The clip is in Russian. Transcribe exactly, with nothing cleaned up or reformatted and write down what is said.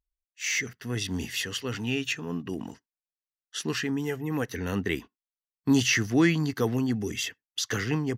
Черт возьми, все сложнее, чем он думал. Слушай меня внимательно, Андрей. Ничего и никого не бойся. Скажи мне